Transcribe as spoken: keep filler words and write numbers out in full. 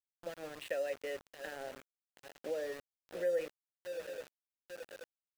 one-on-one show I did um, was really